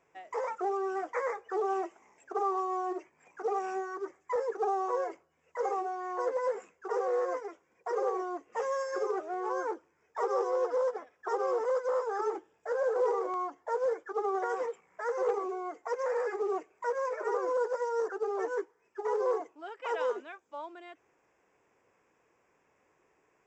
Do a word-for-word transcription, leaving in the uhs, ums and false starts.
Look at them, they're foaming at